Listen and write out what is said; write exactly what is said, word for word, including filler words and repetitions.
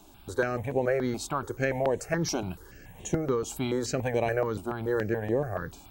down, people maybe start to pay more attention to those fees, something that I know is very near and dear to your heart.